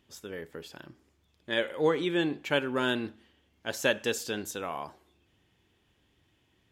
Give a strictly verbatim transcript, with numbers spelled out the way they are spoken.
It's the very first time. Or even try to run a set distance at all.